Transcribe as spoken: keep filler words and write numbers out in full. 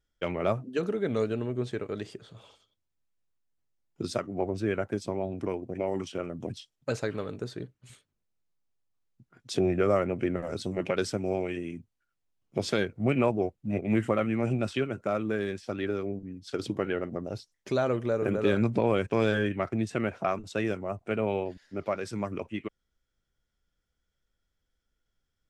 ¿verdad? Yo creo que no, yo no me considero religioso. O sea, ¿cómo consideras que somos un producto de la evolución, pues? Exactamente, sí. Sí, yo también opino eso, me parece muy, no sé, muy loco, muy, muy fuera de mi imaginación estar de salir de un ser superior, ¿entendés? Claro, claro, claro. Entiendo todo esto de imagen y semejanza y demás, pero me parece más lógico